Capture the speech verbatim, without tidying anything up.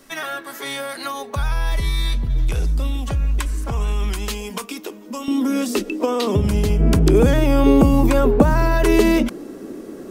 I prefer nobody. Girl, come jump before me. Buck it up and brace it for me. The way you move your body.